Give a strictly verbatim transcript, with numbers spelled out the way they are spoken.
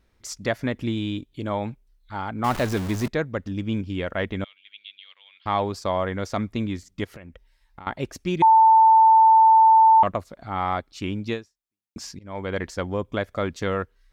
it's definitely, you know, uh, not as a visitor, but living here, right? You know, living in your own house, or, you know, something is different. Uh, experience a lot of uh, changes, you know, whether it's a work-life culture,